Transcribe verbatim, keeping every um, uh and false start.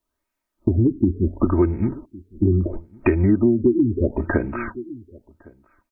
Kognitisches Begründen und der Nebel der Inkompetenz.